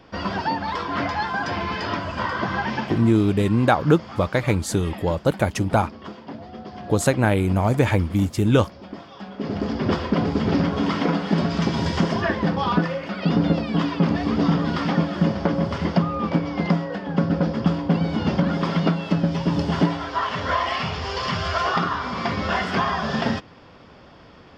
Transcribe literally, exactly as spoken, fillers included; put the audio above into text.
cũng như đến đạo đức và cách hành xử của tất cả chúng ta. Cuốn sách này nói về hành vi chiến lược.